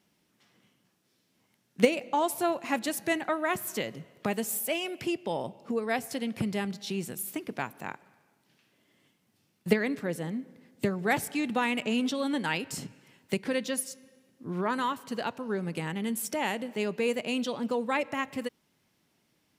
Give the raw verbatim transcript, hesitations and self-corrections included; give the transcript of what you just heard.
They also have just been arrested by the same people who arrested and condemned Jesus. Think about that. They're in prison. They're rescued by an angel in the night. They could have just run off to the upper room again, and instead they obey the angel and go right back to the